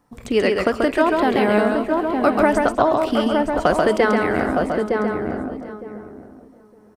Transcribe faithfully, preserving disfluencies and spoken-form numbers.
To either click the drop down arrow or press the Alt key plus the down arrow.